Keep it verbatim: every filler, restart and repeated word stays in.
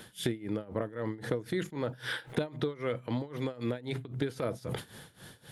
и на программу Михаила Фишмана, там тоже можно на них подписаться.